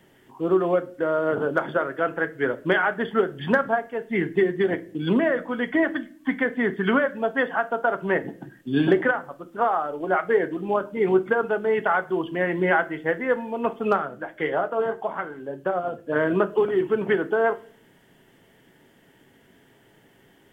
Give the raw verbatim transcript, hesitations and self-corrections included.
يقولوا له واد الحجر كانترا كبيره ما يعديش له جنبها كاسيس ديريكت. الماء يكون كيف في كاسيس الواد ما فيش حتى طرف ماء. الكراهه بالصغار والعباد والمواطنين والتلامذه ما يتعدوش ما يعديش. هذه من نص النهار الحكايه هذا يلقوا حل المسؤولين في الفيلم.